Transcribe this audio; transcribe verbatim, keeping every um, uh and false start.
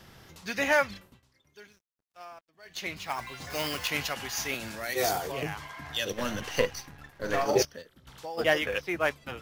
Do they have... There's uh, the red chain chomp, which is the only chain chomp we've seen, right? Yeah, so yeah. Yeah, the one in the pit. Or the no. pit. Yeah, you can see like the